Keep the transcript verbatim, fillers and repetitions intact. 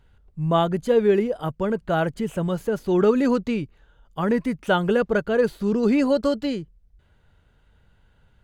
मागच्या वेळी आपण कारची समस्या सोडवली होती आणि ती चांगल्या प्रकारे सुरूही होत होती.